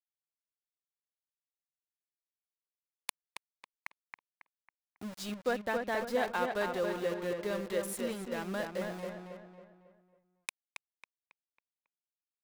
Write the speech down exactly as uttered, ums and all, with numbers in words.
Dziƒe tata dze abe ɖe wole gegem ɖe silinda me ene.